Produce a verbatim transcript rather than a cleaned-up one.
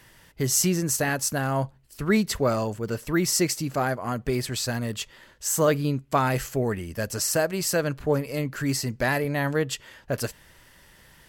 His season stats now, three twelve with a three sixty-five on-base percentage, slugging five forty. That's a seventy-seven point increase in batting average. That's a